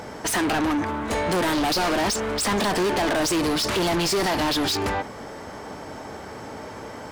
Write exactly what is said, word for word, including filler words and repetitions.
Sant Ramon. Durant les obres s'han reduït els residus i l'emissió de gasos.